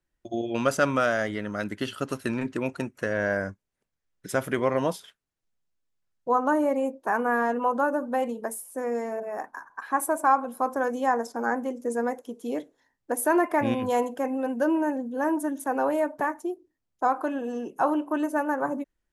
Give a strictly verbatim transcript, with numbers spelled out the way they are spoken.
ومثلا ما يعني ما عندكيش خطط ان انت ممكن ت- تسافري بره مصر؟ والله يا ريت انا الموضوع ده في بالي، بس آه، حاسه صعب الفتره دي علشان عندي التزامات كتير. بس انا كان امم. يعني كان من ضمن البلانز السنويه بتاعتي. طبعا كل اول كل سنه الواحد